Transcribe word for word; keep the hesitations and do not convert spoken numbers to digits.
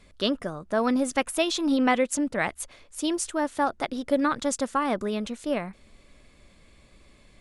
Ginkle, though in his vexation he muttered some threats, seems to have felt that he could not justifiably interfere.